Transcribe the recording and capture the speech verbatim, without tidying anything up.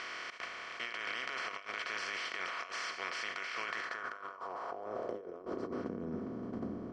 Ihre Liebe verwandelte sich in Hass und sie beschuldigte Bellerophon, ihr Land zu verlieren.